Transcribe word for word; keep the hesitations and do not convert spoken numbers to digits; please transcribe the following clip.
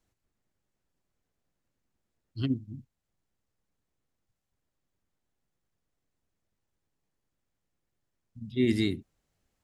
हम्म। जी जी।